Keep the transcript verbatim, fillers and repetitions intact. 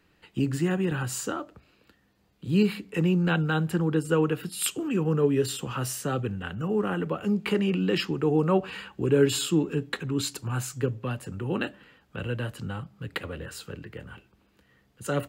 የእግዚአብሔር ሐሳብ ይህ እኔና እናንተን ወደዛ ወደ ፍጹም የሆነው የሱ ሐሳብና ነውር አልባ እንከን የለሽ ወደ ሆነው ወደ እርሱ እቅድ ውስጥ ማስገባት እንደሆነ መረዳትና መቀበል ያስፈልገናል። መጽሐፍ